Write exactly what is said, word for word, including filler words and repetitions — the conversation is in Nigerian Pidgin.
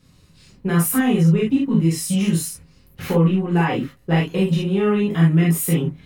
na science wey pipo dey use for real life like engineering and medicine